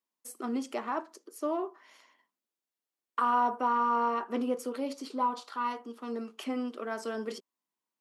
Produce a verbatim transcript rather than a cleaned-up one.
noch nicht gehabt so. Aber wenn die jetzt so richtig laut streiten von 'nem Kind oder so, dann würde ich